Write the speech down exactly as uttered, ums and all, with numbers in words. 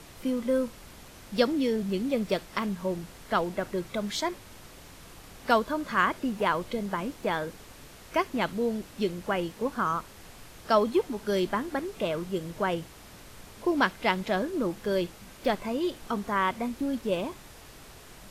phiêu lưu, giống như những nhân vật anh hùng cậu đọc được trong sách. Cậu thông thả đi dạo trên bãi chợ, các nhà buôn dựng quầy của họ. Cậu giúp một người bán bánh kẹo dựng quầy. Khuôn mặt rạng rỡ nụ cười, cho thấy ông ta đang vui vẻ.